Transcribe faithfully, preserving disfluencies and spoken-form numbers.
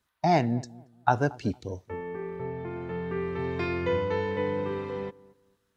and other people.